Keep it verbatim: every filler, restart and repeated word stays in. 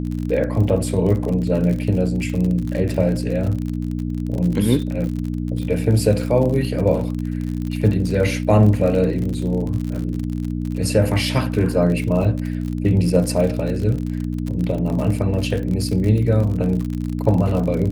er kommt dann zurück und seine Kinder sind schon älter als er. Und mhm. äh, also der Film ist sehr traurig, aber auch, ich finde ihn sehr spannend, weil er eben so, ähm, er ist sehr verschachtelt, sage ich mal, wegen dieser Zeitreise. Und dann am Anfang man checkt ein bisschen weniger und dann kommt man aber